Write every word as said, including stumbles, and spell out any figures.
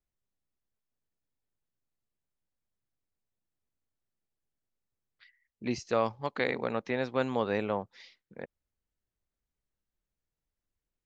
Listo. Ok, bueno, tienes buen modelo.